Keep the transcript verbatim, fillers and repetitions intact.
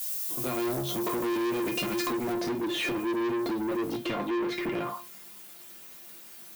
variants sont corrélés avec un risque augmenté de survenue de maladies cardiovasculaires.